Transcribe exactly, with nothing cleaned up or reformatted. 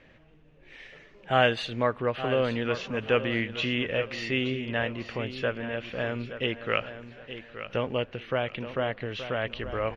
Hi, this is Mark Ruffalo, and you're listening to W G X C ninety point seven F M, Acra. Don't let the frackin' frackers frack you, bro.